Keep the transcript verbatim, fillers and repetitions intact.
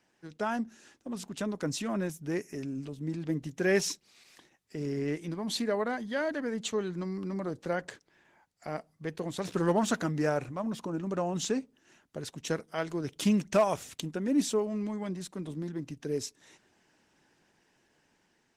Time. Estamos escuchando canciones del dos mil veintitrés eh, y nos vamos a ir ahora. Ya le había dicho el número de track a Beto González, pero lo vamos a cambiar. Vámonos con el número once para escuchar algo de King Tuff, quien también hizo un muy buen disco en dos mil veintitrés.